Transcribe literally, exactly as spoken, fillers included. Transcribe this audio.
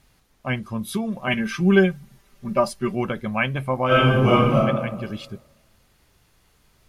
Ein Konsum, eine Schule und das Büro der Gemeindeverwaltung wurden damit eingerichtet.